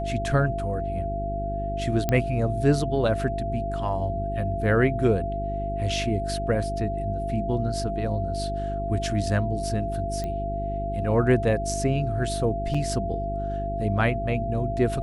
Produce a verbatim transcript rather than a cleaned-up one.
She turned toward him. She was making a visible effort to be calm and very good, as she expressed it in the feebleness of illness which resembles infancy, in order that, seeing her so peaceable, they might make no difficulty